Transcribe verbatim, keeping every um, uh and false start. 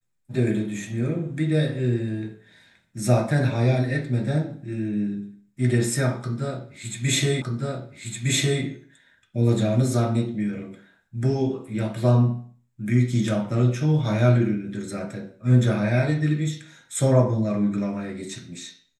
de öyle düşünüyorum. Bir de e, zaten hayal etmeden e, ilerisi hakkında hiçbir şey hakkında hiçbir şey olacağını zannetmiyorum. Bu yapılan büyük icatların çoğu hayal ürünüdür zaten. Önce hayal edilmiş, sonra bunlar uygulamaya geçilmiş.